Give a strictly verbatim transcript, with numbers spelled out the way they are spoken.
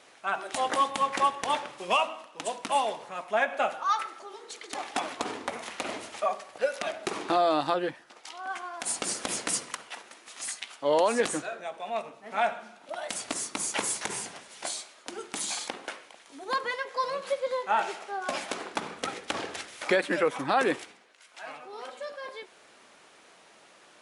Ha, hop hop hop hop hop hop hop hop. Atlayıp da. Abi kolum çıkacak. Ha hadi. Olmuyorsun. Sen yapamadın. Ha. Baba benim kolum çıkacak. Ha. Geçmiş olsun hadi.